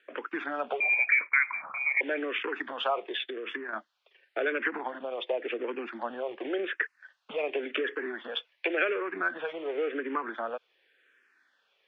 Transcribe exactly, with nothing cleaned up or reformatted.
αποκτήσαν ένα πολύ προχωρημένος, όχι προσάρτηση στη Ρωσία, αλλά ένα πιο προχωρημένο στάτους από των συμφωνιών του Μίνσκ για ανατολικές περιοχές. Το μεγάλο ερώτημα είναι τι θα γίνει βεβαίως με τη Μαύρη Θάλασσα.